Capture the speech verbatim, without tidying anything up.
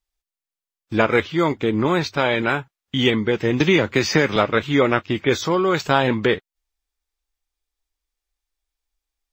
La región que no está en A, y en B tendría que ser la región aquí que solo está en B.